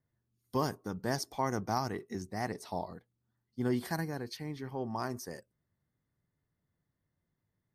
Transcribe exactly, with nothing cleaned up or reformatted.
But the best part about it is that it's hard. You know, you kind of got to change your whole mindset.